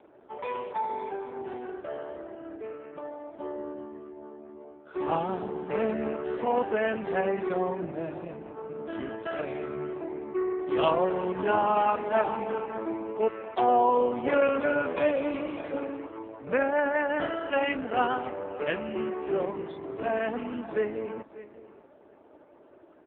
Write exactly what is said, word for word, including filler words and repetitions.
Voor ben hij zo met jou naar hem op al je wegen met zijn raad en troost en zegen.